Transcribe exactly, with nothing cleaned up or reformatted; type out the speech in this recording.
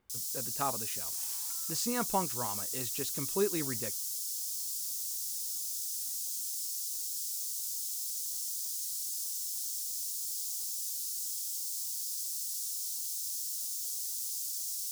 at the top of the show. The C M Punk drama is just completely ridiculous.